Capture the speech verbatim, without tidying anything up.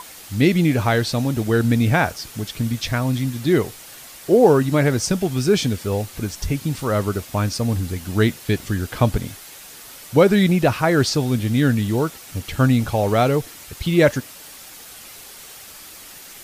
Maybe you need to hire someone to wear many hats, which can be challenging to do. Or you might have a simple position to fill, but it's taking forever to find someone who's a great fit for your company. Whether you need to hire a civil engineer in New York, an attorney in Colorado, a pediatric